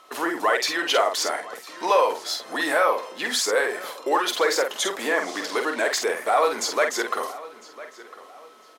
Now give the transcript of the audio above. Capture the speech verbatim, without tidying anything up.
Delivery right to your job site. Lowe's, we help, you save. Orders placed after two p.m. will be delivered next day. Valid in select zip code.